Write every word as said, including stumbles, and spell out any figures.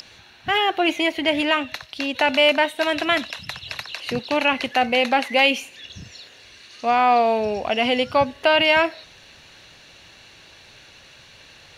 Ah, polisinya sudah hilang. Kita bebas, teman-teman. Syukurlah kita bebas, guys. Wow, ada helikopter ya.